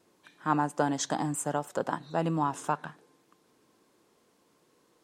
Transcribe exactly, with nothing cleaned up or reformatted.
هم از دانشگاه انصراف دادن ولی موفقن.